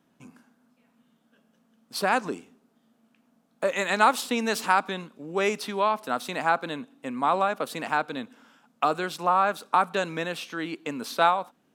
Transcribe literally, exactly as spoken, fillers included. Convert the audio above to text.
Sadly. And, and I've seen this happen way too often. I've seen it happen in, in my life. I've seen it happen in others' lives. I've done ministry in the South.